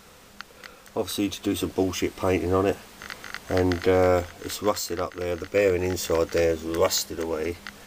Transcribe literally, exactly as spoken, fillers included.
obviously to do some bullshit painting on it, and uh, it's rusted up there. The bearing inside there is rusted away,